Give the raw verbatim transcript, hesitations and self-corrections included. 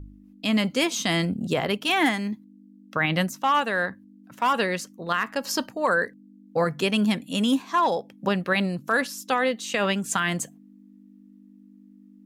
In addition, yet again, Brandon's father, father's lack of support or getting him any help when Brandon first started showing signs